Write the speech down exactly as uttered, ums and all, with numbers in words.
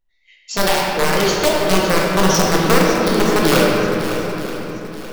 Serà la resta dels recursos superiors i inferiors.